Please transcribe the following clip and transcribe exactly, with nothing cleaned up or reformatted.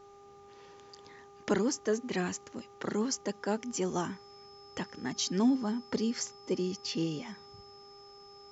Просто здравствуй, просто как дела? Так ночного при встречея.